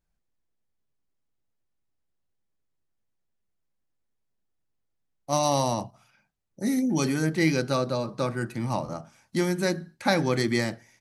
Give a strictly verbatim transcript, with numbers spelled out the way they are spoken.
哦，哎，我觉得这个倒倒倒是挺好的，因为在泰国这边。